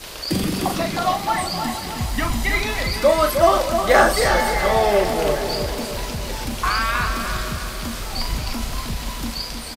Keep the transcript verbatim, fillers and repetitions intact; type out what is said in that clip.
Go, let's go! Yes! Yes! Go!